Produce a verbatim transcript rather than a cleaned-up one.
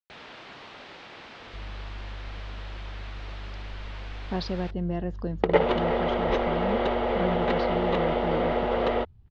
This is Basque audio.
Fase baten beharrezko informazioa jaso ostean, hurrengo fasera bidaltzen dira.